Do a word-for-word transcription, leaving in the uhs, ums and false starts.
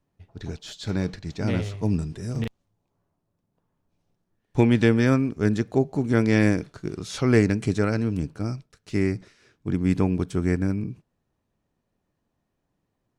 우리가 추천해 드리지 않을 네. 수가 없는데요. 네. 봄이 되면 왠지 꽃 구경에 그 설레이는 계절 아닙니까? 특히 우리 미동부 쪽에는